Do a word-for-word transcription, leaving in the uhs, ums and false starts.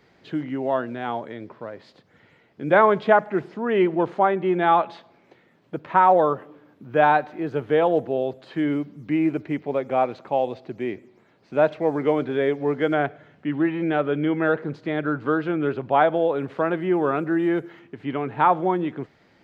It's who you are now in Christ. And now in chapter three, we're finding out the power that is available to be the people that God has called us to be. So that's where we're going today. We're going to be reading now the New American Standard Version. There's a Bible in front of you or under you. If you don't have one, you can